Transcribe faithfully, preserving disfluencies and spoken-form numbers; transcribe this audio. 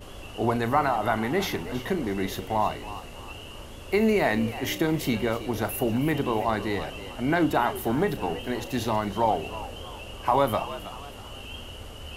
or when they ran out of ammunition and couldn't be resupplied. In the end, the Sturmtiger was a formidable idea, and no doubt formidable in its designed role. However,